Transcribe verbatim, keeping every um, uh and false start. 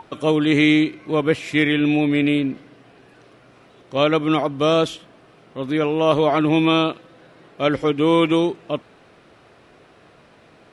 قوله وبشر المؤمنين. قال ابن عباس رضي الله عنهما: الحدود